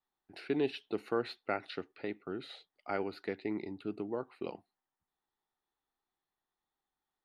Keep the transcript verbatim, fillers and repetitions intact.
I had finished the first batch of papers. I was getting into the workflow.